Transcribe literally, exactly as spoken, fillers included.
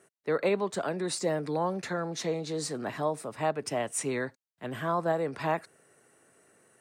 They're able to understand long-term changes in the health of habitats here and how that impacts